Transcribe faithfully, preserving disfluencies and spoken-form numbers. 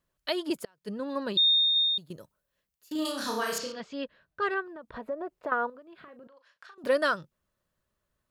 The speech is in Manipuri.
ꯑꯩꯒꯤ ꯆꯥꯛꯇ ꯅꯨꯡ ꯑꯃ ꯌꯥꯎꯔꯦ꯫ ꯀꯩꯒꯤꯅꯣ? ꯆꯦꯡ ꯍꯋꯥꯏꯁꯤꯡ ꯑꯁꯤ ꯀꯔꯝꯅ ꯐꯖꯅ ꯆꯥꯝꯒꯅꯤ ꯍꯥꯏꯕꯗꯨ ꯈꯪꯗ꯭ꯔꯥ ꯅꯪ?